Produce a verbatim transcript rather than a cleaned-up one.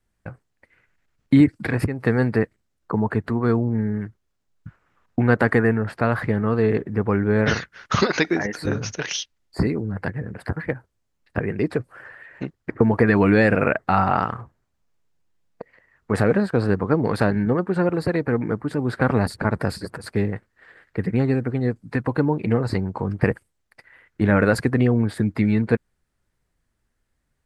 Y recientemente, como que tuve un, un ataque de nostalgia, ¿no? De, de volver Un ataque a de eso. nostalgia. Sí, un ataque de nostalgia. Está bien dicho. Como que de volver a, pues a ver esas cosas de Pokémon. O sea, no me puse a ver la serie, pero me puse a buscar las cartas estas que, que tenía yo de pequeño de Pokémon y no las encontré. Y la verdad es que tenía un sentimiento